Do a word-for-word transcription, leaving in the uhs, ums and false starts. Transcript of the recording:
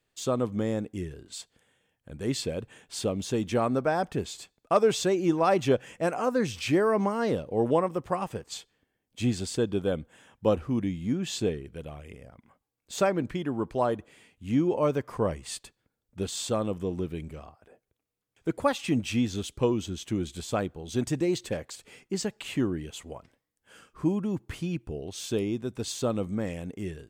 Son of Man is? And they said, Some say John the Baptist, others say Elijah, and others Jeremiah, or one of the prophets. Jesus said to them, But who do you say that I am? Simon Peter replied, You are the Christ, the Son of the living God. The question Jesus poses to his disciples in today's text is a curious one. Who do people say that the Son of Man is?